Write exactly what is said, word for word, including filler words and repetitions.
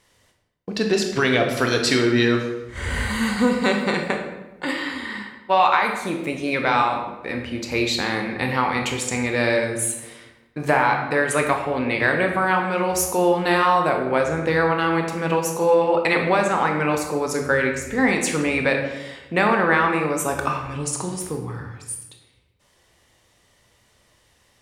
What did this bring up for the two of you? Well, I keep thinking about imputation and how interesting it is that there's like a whole narrative around middle school now that wasn't there when I went to middle school. And it wasn't like middle school was a great experience for me, but no one around me was like, oh, middle school's the worst.